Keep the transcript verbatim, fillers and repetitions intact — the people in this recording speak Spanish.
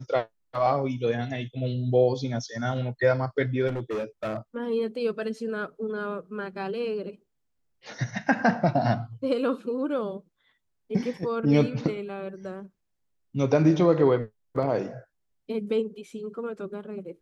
trabajo y lo dejan ahí como un bobo sin hacer nada, uno queda más perdido de lo que ya estaba. Imagínate, yo parecía una, una maca alegre. Te lo juro. Es que fue Y no, horrible, la verdad. no te han dicho para que vuelvas ahí. El veinticinco me toca regresar.